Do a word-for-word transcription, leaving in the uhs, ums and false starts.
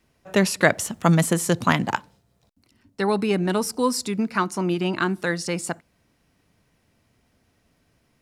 their scripts from Missus Saplanda. There will be a middle school student council meeting on Thursday, September